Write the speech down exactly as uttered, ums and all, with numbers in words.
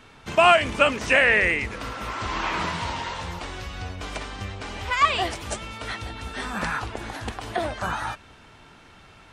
Find some shade! Hey!